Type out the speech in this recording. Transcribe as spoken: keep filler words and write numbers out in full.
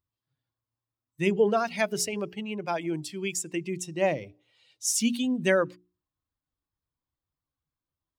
They will not have the same opinion about you in two weeks that they do today. Seeking their